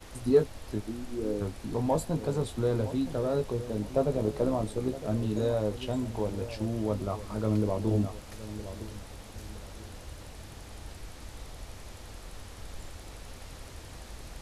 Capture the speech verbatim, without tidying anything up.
ديت في في هم اصلا كذا سلاله في تبع كان التلاته كان بيتكلم عن سلاله انهي، لا تشانج ولا تشو ولا حاجه من اللي بعدهم.